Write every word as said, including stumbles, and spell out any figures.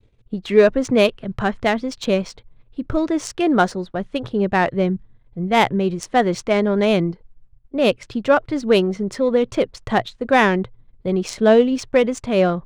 He drew up his neck and puffed out his chest. He pulled his skin muscles by thinking about them, and that made his feathers stand on end. Next, he dropped his wings until their tips touched the ground. Then he slowly spread his tail.